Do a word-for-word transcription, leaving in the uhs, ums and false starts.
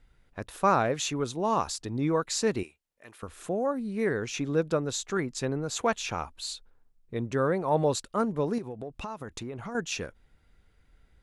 At five, she was lost in New York City, and for four years she lived on the streets and in the sweatshops, enduring almost unbelievable poverty and hardship.